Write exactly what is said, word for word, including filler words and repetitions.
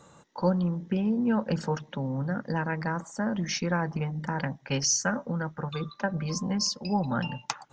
Con impegno e fortuna la ragazza riuscirà a diventare anch'essa una provetta business woman.